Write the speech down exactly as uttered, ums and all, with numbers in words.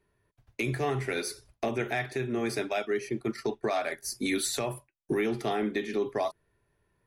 In contrast, other active noise and vibration control products use soft, real-time digital processing.